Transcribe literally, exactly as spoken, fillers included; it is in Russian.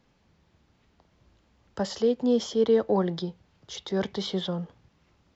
последняя серия ольги четвертый сезон